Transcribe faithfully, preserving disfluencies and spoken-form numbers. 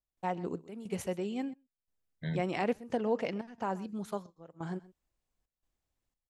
اللي قدامي جسديا. مم. يعني عارف انت اللي هو كأنها تعذيب مصغر، ما هن